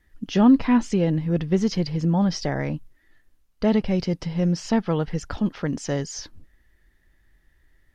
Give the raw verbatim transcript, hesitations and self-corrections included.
John Cassian, who had visited his monastery, dedicated to him several of his conferences.